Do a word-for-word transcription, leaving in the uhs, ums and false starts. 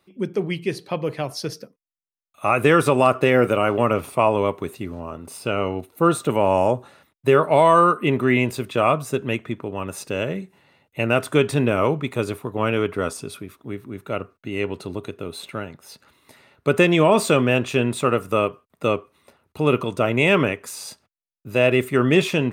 with the weakest public health system? Uh, there's a lot there that I want to follow up with you on. So first of all, there are ingredients of jobs that make people want to stay. And that's good to know, because if we're going to address this, we've we've we've got to be able to look at those strengths. But then you also mentioned sort of the the political dynamics, that if your mission